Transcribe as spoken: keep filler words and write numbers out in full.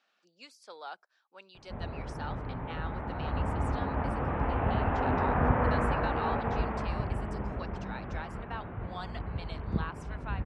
used to look when you did them yourself, and now with the Mani system is a complete game changer. The best thing about Olive and June too is it's a quick dry. Dries in about one minute, lasts for five